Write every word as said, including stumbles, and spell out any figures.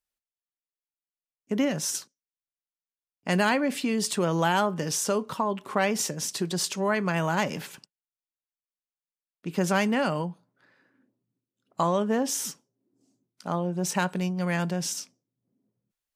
It is. And I refuse to allow this so-called crisis to destroy my life. Because I know all of this, all of this happening around us,